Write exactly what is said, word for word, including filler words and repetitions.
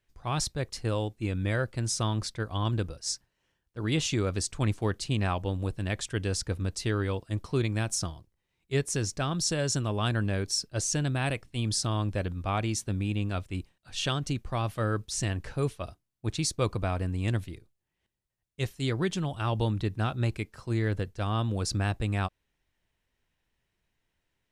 Prospect Hill, the American Songster Omnibus, the reissue of his twenty fourteen album with an extra disc of material, including that song. It's, as Dom says in the liner notes, a cinematic theme song that embodies the meaning of the Ashanti proverb Sankofa, which he spoke about in the interview. If the original album did not make it clear that Dom was mapping out